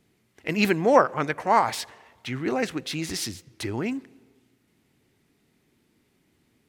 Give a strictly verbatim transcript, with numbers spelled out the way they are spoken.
And even more, on the cross, do you realize what Jesus is doing?